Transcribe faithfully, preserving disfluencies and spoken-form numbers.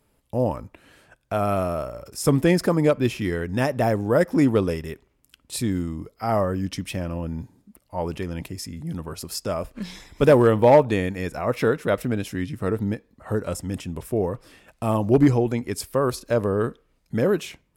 on. Uh, some things coming up this year, not directly related to our YouTube channel and all the Jalen and Casey universe of stuff, but that we're involved in is our church, Rapture Ministries. You've heard of heard us mention before. Um, we'll be holding its first ever marriage